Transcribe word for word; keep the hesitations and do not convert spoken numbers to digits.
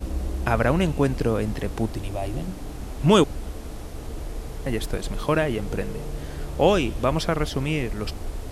¿Habrá un encuentro entre Putin y Biden? Muy bueno. Y esto es Mejora y Emprende. Hoy vamos a resumir los